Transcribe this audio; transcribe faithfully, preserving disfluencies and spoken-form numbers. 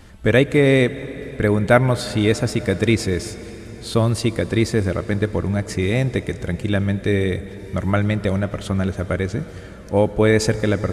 Pero hay que preguntarnos si esas cicatrices son cicatrices de repente por un accidente que tranquilamente, normalmente a una persona les aparece, o puede ser que la persona